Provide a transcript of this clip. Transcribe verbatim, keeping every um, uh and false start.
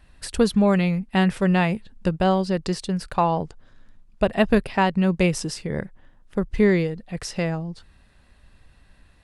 'Twas morning, and for night the bells at distance called, but epoch had no basis here, for period exhaled.